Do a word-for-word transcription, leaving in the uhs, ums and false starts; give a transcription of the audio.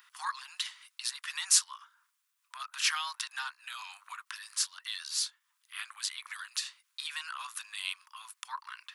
Portland is a peninsula, but the child did not know what a peninsula is, and was ignorant even of the name of Portland.